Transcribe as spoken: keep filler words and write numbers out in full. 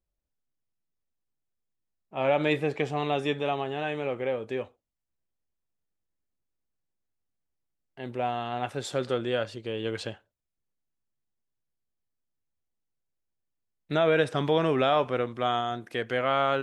Ahora me dices que son las diez de la mañana y me lo creo, tío. En plan, haces sol todo el día, así que yo qué sé. No, a ver, está un poco nublado, pero en plan, que pega